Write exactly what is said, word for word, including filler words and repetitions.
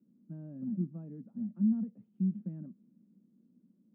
uh, right. Foo Fighters. Right. I, I'm not a huge fan of